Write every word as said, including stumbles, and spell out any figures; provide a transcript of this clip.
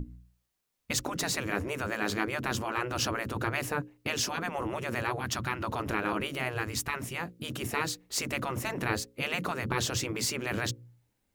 Escuchas el graznido de las gaviotas volando sobre tu cabeza, el suave murmullo del agua chocando contra la orilla en la distancia, y quizás, si te concentras, el eco de pasos invisibles resuena.